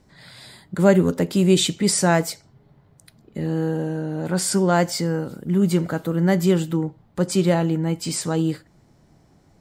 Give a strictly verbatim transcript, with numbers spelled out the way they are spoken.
говорю, вот такие вещи писать, э, рассылать людям, которые надежду потеряли найти своих